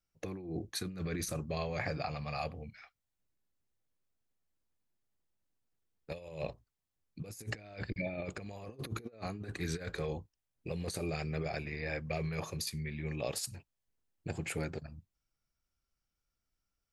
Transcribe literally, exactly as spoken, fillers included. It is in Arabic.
بطلوا كسبنا باريس أربعة واحد على ملعبهم يعني. اه بس ك... ك... كمهارات وكده عندك إيزاك اهو، لما صلى على النبي عليه هيتباع مية وخمسين مليون لأرسنال. ناخد شوية غنى.